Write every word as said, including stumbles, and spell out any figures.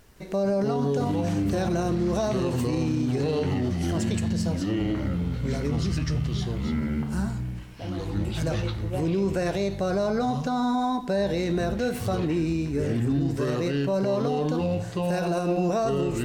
Pas longtemps, faire l'amour à vos filles. Je pense qu'il chante ça. Vous l'avez dit, c'est chante ça. Hein? Alors, vous nous verrez pas là longtemps, père et mère de famille. Vous nous verrez pas là longtemps, faire l'amour à vos filles.